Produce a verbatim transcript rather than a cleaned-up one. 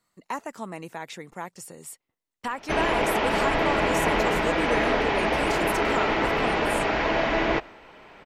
ethical manufacturing practices. Pack your bags with high-quality essentials you'll be wearing for vacations to come with Quince.